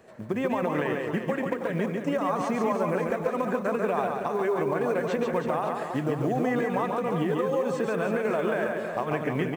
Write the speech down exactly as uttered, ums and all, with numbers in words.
பிரியமானவர்களே, இப்படிப்பட்ட நித்திய ஆசீர்வாதங்களை கர்த்தர் நமக்கு தருகிறார். ஆகவே ஒரு மனிதர் ரட்சிக்கப்பட்டால் இந்த பூமியிலே மாத்திரம் ஏதோ ஒரு சில நன்மைகள் அல்ல, அவனுக்கு